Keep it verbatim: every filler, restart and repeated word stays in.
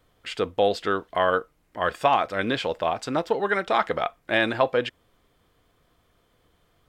to bolster our our thoughts, our initial thoughts, and that's what we're going to talk about and help educate.